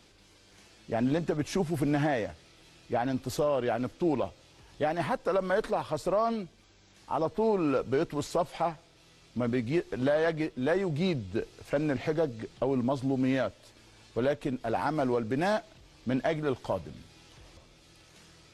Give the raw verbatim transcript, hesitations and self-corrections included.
يعني اللي انت بتشوفه في النهايه، يعني انتصار، يعني بطوله، يعني حتى لما يطلع خسران على طول بيطوي الصفحه، ما بيجي لا يجي لا يجيد فن الحجج او المظلوميات، ولكن العمل والبناء من اجل القادم.